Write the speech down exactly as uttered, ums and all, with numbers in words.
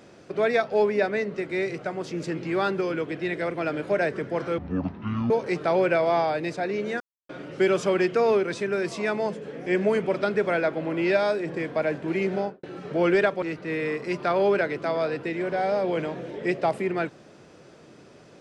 Obviamente que estamos incentivando lo que tiene que ver con la mejora de este puerto deportivo. Esta obra va en esa línea, pero sobre todo, y recién lo decíamos, es muy importante para la comunidad, este, para el turismo, volver a poner este, esta obra que estaba deteriorada, bueno, esta firma...